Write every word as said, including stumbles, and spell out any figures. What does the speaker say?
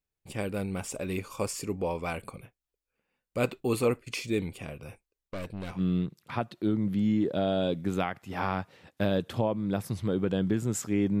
کردن مسئله خاصی رو باور کنه. بعد اوضاع رو پیچیده میکردن. Hat irgendwie äh, gesagt, ja, äh, Torben, lass uns mal über dein Business reden.